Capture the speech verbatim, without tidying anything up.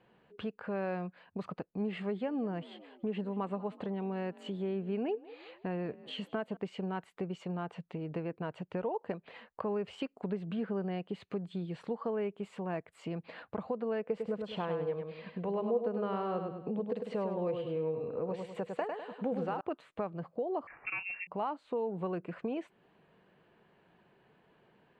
Пік, можна сказати, міжвоєнний, між двома загостреннями цієї війни, шістнадцятий, сімнадцятий, вісімнадцятий, дев'ятнадцятий роки, коли всі кудись бігли на якісь події, слухали якісь лекції, проходили якесь навчання, була мода на нутриціологію. Ось це все був запит в певних колах класу, великих міст.